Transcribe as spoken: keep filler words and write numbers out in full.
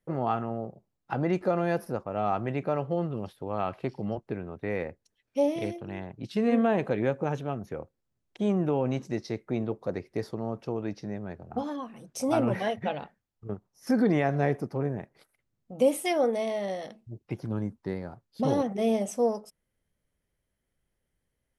でも、あの、アメリカのやつだから、アメリカの本土の人が結構持ってるので、へえっとえ。ね、1年うん。前から予約が始まるんですよ。金、土、日でチェックインどっかできて、そのちょうどいちねんまえかな。わあ、一年もあのね、前から。うん、すぐにやんないと取れない。ですよね。目的の日程が。そう。まあね、そう